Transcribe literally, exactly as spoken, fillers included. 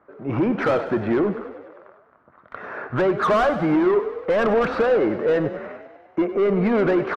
He trusted you. They cried to you and were saved. And in you they